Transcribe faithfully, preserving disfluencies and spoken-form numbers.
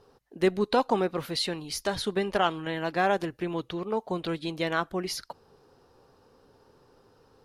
Debuttò come professionista subentrando nella gara del primo turno contro gli Indianapolis Colts.